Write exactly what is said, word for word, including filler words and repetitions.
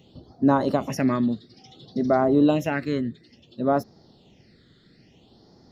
na ikakasama mo. Diba? Yun lang sa akin. Diba?